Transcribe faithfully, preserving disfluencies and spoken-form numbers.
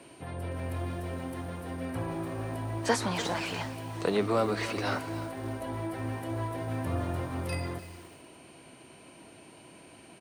Zasłoń jeszcze na chwilę. To nie byłaby chwila.